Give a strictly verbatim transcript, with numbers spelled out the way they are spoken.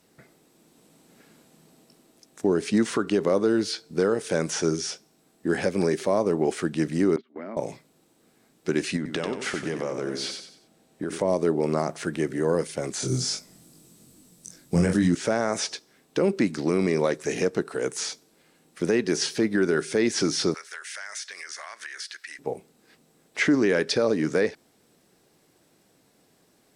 For if you forgive others their offenses, your heavenly Father will forgive you as well. But if you don't forgive others, your Father will not forgive your offenses. Whenever you fast, don't be gloomy like the hypocrites, for they disfigure their faces so that their fasting is obvious to people. Truly, I tell you, they